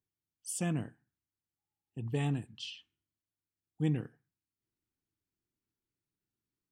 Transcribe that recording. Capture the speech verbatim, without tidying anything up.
center, advantage, winner.